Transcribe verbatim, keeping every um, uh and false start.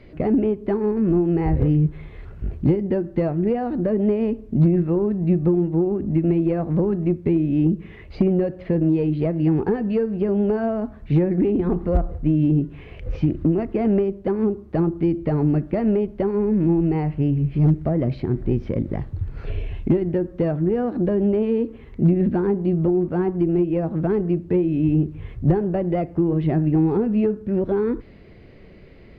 Comme étant mon mari. Le docteur lui ordonnait du veau, du bon veau, du meilleur veau du pays. Si notre famille j'avions un vieux vieux mort, je lui emportais. Si, moi comme étant, tant étant, moi comme étant mon mari. J'aime pas la chanter celle-là. Le docteur lui ordonnait du vin, du bon vin, du meilleur vin du pays. Dans le bas de la cour, j'avions un vieux purin.